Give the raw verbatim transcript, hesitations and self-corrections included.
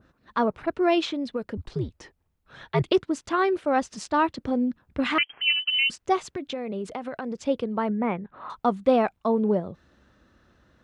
our preparations were complete, and it was time for us to start upon perhaps the most desperate journeys ever undertaken by men of their own will.